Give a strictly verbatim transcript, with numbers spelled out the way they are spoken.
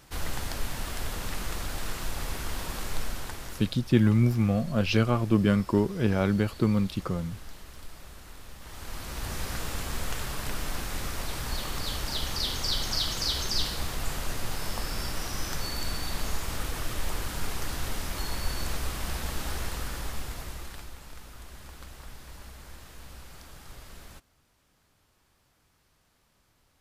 Fait quitter le mouvement à Gerardo Bianco et à Alberto Monticone.